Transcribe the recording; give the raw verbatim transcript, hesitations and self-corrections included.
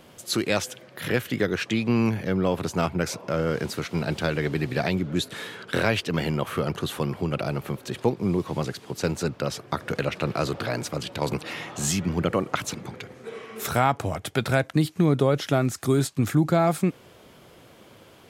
Zuerst kräftiger gestiegen, im Laufe des Nachmittags äh, inzwischen ein Teil der Gewinne wieder eingebüßt. Reicht immerhin noch für einen Plus von hunderteinundfünfzig Punkten. null Komma sechs Prozent sind das. Aktueller Stand also dreiundzwanzigtausendsiebenhundertachtzehn Punkte. Fraport betreibt nicht nur Deutschlands größten Flughafen,